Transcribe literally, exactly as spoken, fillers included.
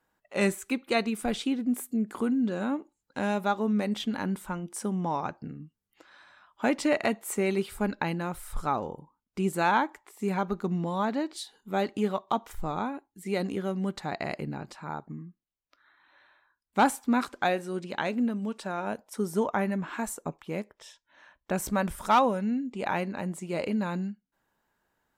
Es gibt ja die verschiedensten Gründe, äh, warum Menschen anfangen zu morden. Heute erzähle ich von einer Frau, die sagt, sie habe gemordet, weil ihre Opfer sie an ihre Mutter erinnert haben. Was macht also die eigene Mutter zu so einem Hassobjekt, dass man Frauen, die einen an sie erinnern,